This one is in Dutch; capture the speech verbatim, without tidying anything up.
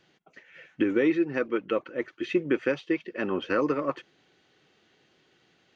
De wijzen hebben dat expliciet bevestigd en ons heldere advies